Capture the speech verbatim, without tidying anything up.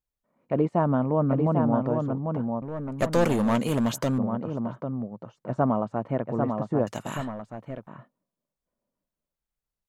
ja lisäämään luonnon monimuotoisuutta ja torjumaan ilmastonmuutosta ja samalla saat herkullista syötävää.